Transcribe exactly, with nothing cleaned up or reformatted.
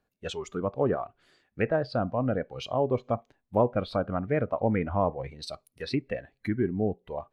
ja suistuivat ojaan. Vetäessään Banneria pois autosta, Walter sai tämän verta omiin haavoihinsa ja siten kyvyn muuttua